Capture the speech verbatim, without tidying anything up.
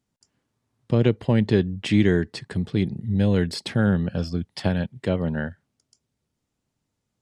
Budd appointed Jeter to complete Millard's term as lieutenant governor.